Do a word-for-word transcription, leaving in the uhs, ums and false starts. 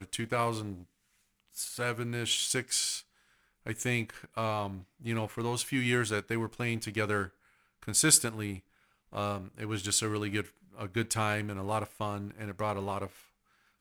two thousand seven-ish, six, I think, um, you know, for those few years that they were playing together consistently, um, it was just a really good, a good time and a lot of fun, and it brought a lot of